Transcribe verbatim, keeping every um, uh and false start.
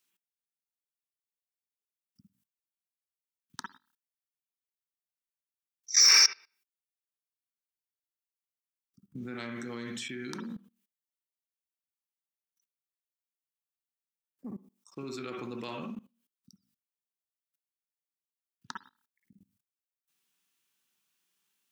And then I'm going to close it up on the bottom.